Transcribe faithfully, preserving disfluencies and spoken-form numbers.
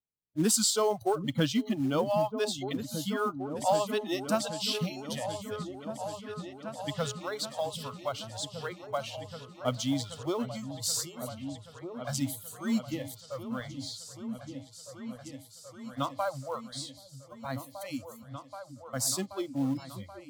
And this is so important because you can know all of this, you can hear all of it, and it doesn't change anything. Because grace calls for a question, this great question of Jesus. Will you receive me as a free gift of grace? Not by works, but by faith, by simply believing